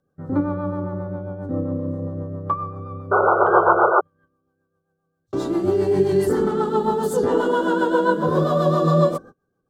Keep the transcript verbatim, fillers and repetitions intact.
Jesus, love.